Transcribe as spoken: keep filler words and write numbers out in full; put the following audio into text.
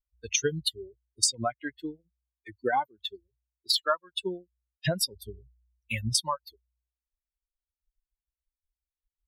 the trim tool, the selector tool, the grabber tool, the scrubber tool, pencil tool, and the smart tool.